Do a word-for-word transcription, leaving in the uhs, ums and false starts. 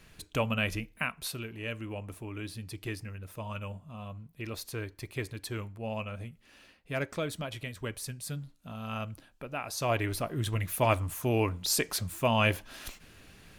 dominating absolutely everyone before losing to Kisner in the final. Um, he lost to, to Kisner two and one. I think he had a close match against Webb Simpson, um, but that aside, he was like he was winning five and four and six and five.